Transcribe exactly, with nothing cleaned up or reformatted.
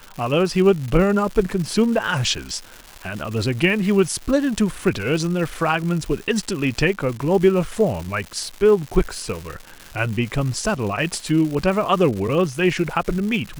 others he would burn up and consume to ashes, and others again he would split into fritters, and their fragments would instantly take a globular form like spilled quicksilver, and become satellites to whatever other worlds they should happen to meet